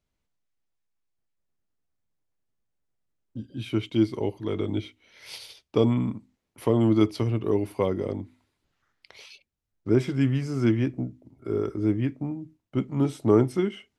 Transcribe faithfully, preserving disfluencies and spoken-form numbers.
I ich verstehe es auch leider nicht. Dann fangen wir mit der zweihundert-Euro-Frage an. Welche Devise servierten, äh, servierten Bündnis neunzig